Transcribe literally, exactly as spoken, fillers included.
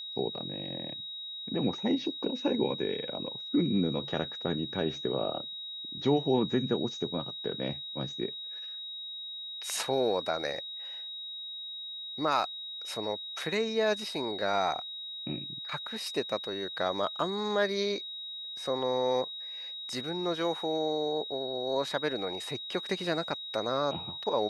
そうだね。でも最初から最後まで、あの、フンヌのキャラクターに対しては、情報全然落ちてこなかったよね。マジで。そうだね。まあ、その、プレイヤー自身がうん。隠してたというか、まあ、あんまり、その、自分の情報を喋るのに積極的じゃなかったなあ、とは思